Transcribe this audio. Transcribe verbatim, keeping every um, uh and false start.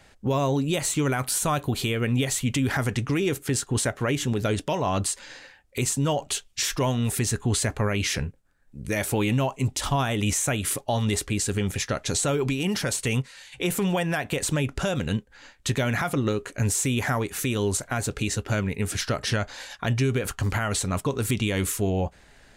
while yes, you're allowed to cycle here, and yes, you do have a degree of physical separation with those bollards, it's not strong physical separation. Therefore, you're not entirely safe on this piece of infrastructure. So it'll be interesting if and when that gets made permanent to go and have a look and see how it feels as a piece of permanent infrastructure and do a bit of a comparison. I've got the video for